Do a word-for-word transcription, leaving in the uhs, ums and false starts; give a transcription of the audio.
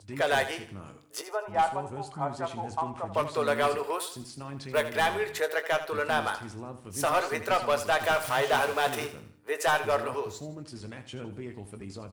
का लागि जीवन यापनको खर्चको अङ्क पत्तो लगाउनुहोस् र ग्रामीण क्षेत्रका तुलनामा शहरभित्र बस्दाका फाइदाहरूमाथि विचार गर्नुहोस्।